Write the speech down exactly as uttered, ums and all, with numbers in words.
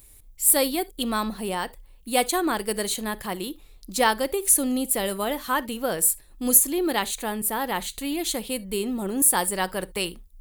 सय्यद इमाम हयात याच्या मार्गदर्शनाखाली जागतिक सुन्नी चळवळ हा दिवस मुस्लिम राष्ट्रांचा राष्ट्रीय शहीद दिन म्हणून साजरा करते.